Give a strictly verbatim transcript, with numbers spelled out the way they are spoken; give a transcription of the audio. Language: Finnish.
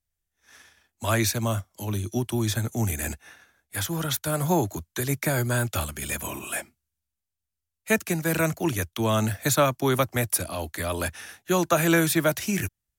Maisema oli utuisen uninen ja suorastaan houkutteli käymään talvilevolle. Hetken verran kuljettuaan he saapuivat metsäaukealle, jolta he löysivät hirviä.